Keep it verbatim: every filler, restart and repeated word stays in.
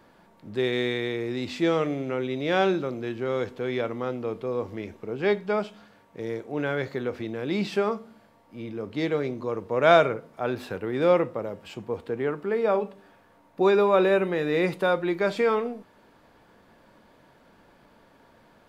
de edición no lineal, donde yo estoy armando todos mis proyectos. Eh, una vez que lo finalizo y lo quiero incorporar al servidor para su posterior playout, puedo valerme de esta aplicación